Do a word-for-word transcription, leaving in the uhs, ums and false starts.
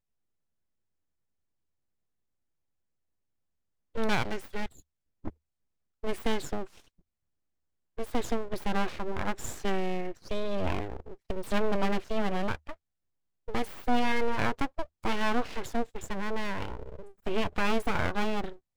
لا لسه لسه اشوف لسه اشوف بصراحة، معرفش في في الجيم اللي انا فيه ولا لا. بس يعني اعتقد هروح اشوف عشان انا زهقت، عايزة اغير